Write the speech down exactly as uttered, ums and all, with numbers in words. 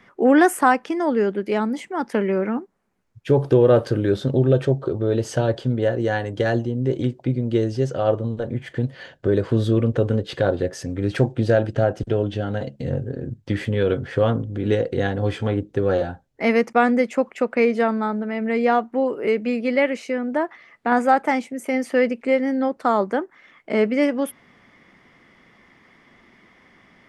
Urla sakin oluyordu, yanlış mı hatırlıyorum? Çok doğru hatırlıyorsun. Urla çok böyle sakin bir yer. Yani geldiğinde ilk bir gün gezeceğiz. Ardından üç gün böyle huzurun tadını çıkaracaksın. Böyle çok güzel bir tatil olacağını e, düşünüyorum. Şu an bile yani hoşuma gitti bayağı. Evet, ben de çok çok heyecanlandım Emre. Ya bu e, bilgiler ışığında ben zaten şimdi senin söylediklerini not aldım. E, bir de bu